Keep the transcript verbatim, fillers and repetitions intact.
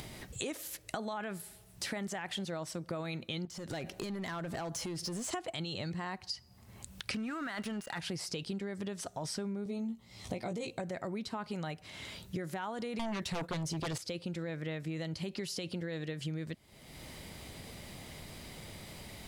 If a lot of transactions are also going into like in and out of L twos, does this have any impact? Can you imagine actually staking derivatives also moving? Like, are they, are there, are we talking like you're validating your tokens, you get a staking derivative, you then take your staking derivative, you move it.